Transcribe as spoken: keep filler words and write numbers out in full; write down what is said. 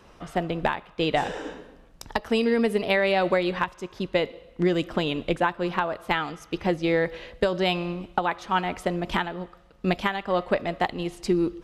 sending back data. A clean room is an area where you have to keep it really clean, exactly how it sounds, because you're building electronics and mechanical, mechanical equipment that needs to